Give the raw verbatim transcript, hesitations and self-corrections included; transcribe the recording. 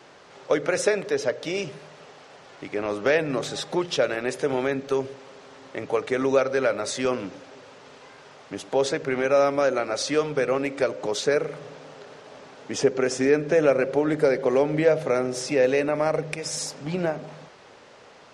hoy presentes aquí y que nos ven, nos escuchan en este momento en cualquier lugar de la nación. Mi esposa y primera dama de la nación, Verónica Alcocer, vicepresidente de la República de Colombia, Francia Elena Márquez Vina,